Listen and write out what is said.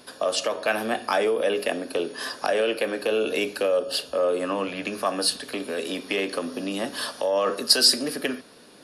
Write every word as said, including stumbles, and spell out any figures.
Stock का नाम है आई ओ एल केमिकल। आई ओ एल केमिकल एक you know leading pharmaceutical API company है और इट्स अ सिग्निफिकेंट